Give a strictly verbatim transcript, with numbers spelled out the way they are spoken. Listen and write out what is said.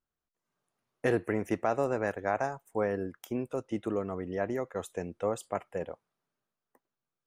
El Principado de Vergara fue el quinto título nobiliario que ostentó Espartero.